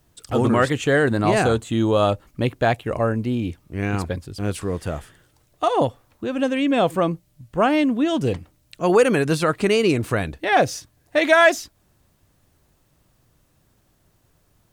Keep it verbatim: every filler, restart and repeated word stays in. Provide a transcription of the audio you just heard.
of owners. The market share, and then also yeah. to uh, make back your R and D yeah, expenses. That's real tough. Oh, we have another email from Brian Wielden. Oh, wait a minute. This is our Canadian friend. Yes. Hey, guys.